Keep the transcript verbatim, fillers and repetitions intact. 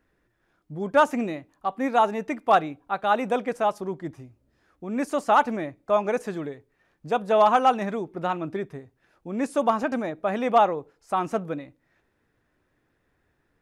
बूटा सिंह ने अपनी राजनीतिक पारी अकाली दल के साथ शुरू की थी। उन्नीस सौ साठ में कांग्रेस से जुड़े, जब जवाहरलाल नेहरू प्रधानमंत्री थे। उन्नीस सौ बासठ में पहली बार वो सांसद बने।